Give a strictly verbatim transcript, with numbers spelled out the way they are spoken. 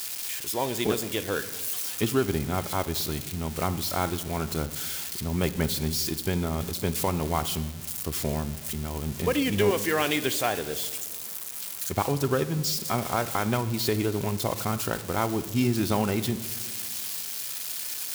As long as he well, doesn't get hurt. It's riveting, obviously, you know. But I'm just, I just wanted to, you know, make mention. It's, it's been, uh, it's been fun to watch him perform, you know. And, and, what do you, you do know, if you're on either side of this? If I was the Ravens, I, I, I know he said he doesn't want to talk contract, but I would. He is his own agent.